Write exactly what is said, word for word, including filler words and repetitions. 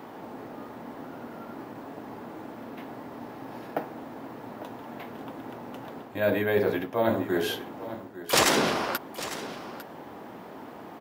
Ja, die weet dat u de pannenkoek is.